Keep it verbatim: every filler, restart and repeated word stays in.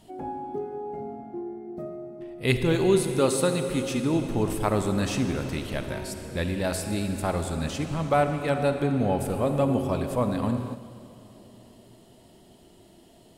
اهدای عضو داستانی پیچیده و پرفراز و نشیبی را طی کرده است. دلیل اصلی این فراز و نشیب هم برمیگردد به موافقان و مخالفان آن